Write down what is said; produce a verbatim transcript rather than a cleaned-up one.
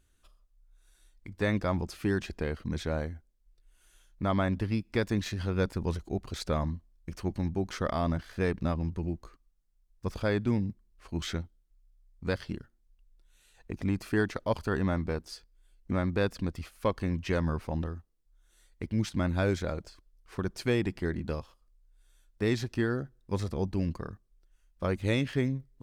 Ik denk aan wat Veertje tegen me zei. Na mijn drie kettingsigaretten was ik opgestaan. Ik trok een boxer aan en greep naar een broek. Wat ga je doen? Vroeg ze. Weg hier. Ik liet Veertje achter in mijn bed. In mijn bed met die fucking jammer van haar. Ik moest mijn huis uit. Voor de tweede keer die dag. Deze keer was het al donker. Waar ik heen ging